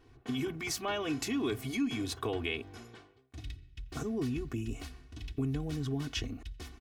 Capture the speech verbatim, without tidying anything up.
You'd be smiling too if you used Colgate. Who will you be when no one is watching?